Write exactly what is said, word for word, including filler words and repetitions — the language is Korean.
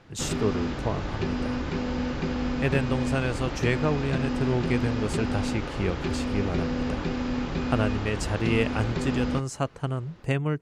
시도를 포함합니다. 에덴 동산에서 죄가 우리 안에 들어오게 된 것을 다시 기억하시기 바랍니다. 하나님의 자리에 앉으려던 사탄은 뱀을